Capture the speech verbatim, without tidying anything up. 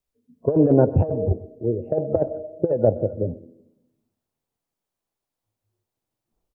كل ما تحبه ويحبك تقدر تخدمه.